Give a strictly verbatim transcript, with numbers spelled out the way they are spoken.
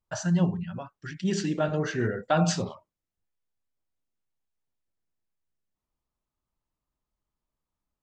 三年五年吧，不是第一次一般都是单次嘛？